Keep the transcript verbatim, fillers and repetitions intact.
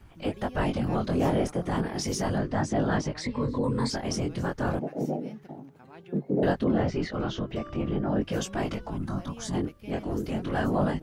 että päihdehuolto järjestetään sisällöltään sellaiseksi kuin kunnassa esiintyvä tarve. Kyllä tulee siis olla subjektiivinen oikeus päihdekuntoutukseen ja kuntien tulee huolehtia